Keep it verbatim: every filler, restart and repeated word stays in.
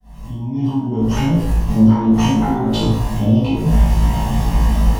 Il n'évolua plus dans l'équipe de Ligue.